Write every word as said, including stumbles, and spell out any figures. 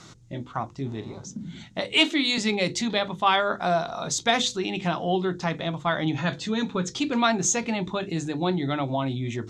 impromptu videos. If you're using a tube amplifier, uh, especially any kind of older type amplifier, and you have two inputs, keep in mind the second input is the one you're going to want to use your